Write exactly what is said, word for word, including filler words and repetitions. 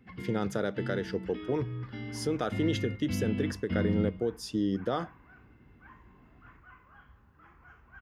finanțarea pe care și-o propun? Sunt, ar fi niște tips and tricks pe care ni le poți da?